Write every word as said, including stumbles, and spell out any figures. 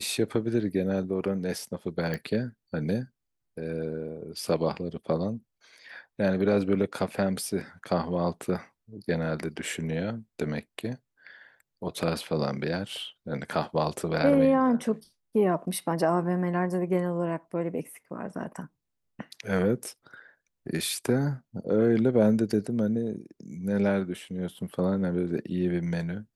İş yapabilir genelde oranın esnafı belki hani eee, sabahları falan. Yani biraz böyle kafemsi kahvaltı genelde düşünüyor demek ki. O tarz falan bir yer. Yani kahvaltı E, vermeyin. yani çok iyi yapmış bence. A V M'lerde de genel olarak böyle bir eksik var zaten. Evet. İşte öyle ben de dedim hani neler düşünüyorsun falan hani böyle iyi bir menü.